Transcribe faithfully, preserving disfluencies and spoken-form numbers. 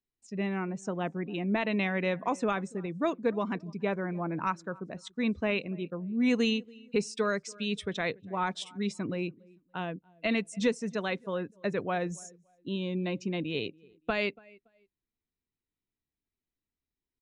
in on a celebrity and meta narrative. Also, obviously, they wrote Good Will Hunting together and won an Oscar for Best Screenplay and gave a really historic speech, which I watched recently. Uh, and it's just as delightful as, as it was in nineteen ninety-eight. But